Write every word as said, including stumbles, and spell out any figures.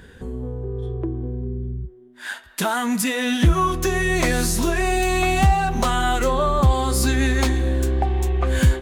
Там, где лютые злые морозы,